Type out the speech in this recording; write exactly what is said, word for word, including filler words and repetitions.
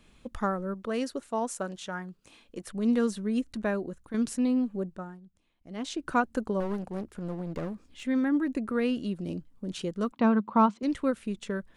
The parlor blazed with fall sunshine, its windows wreathed about with crimsoning woodbine. And as she caught the glow and glint from the window, she remembered the gray evening when she had looked out across into her future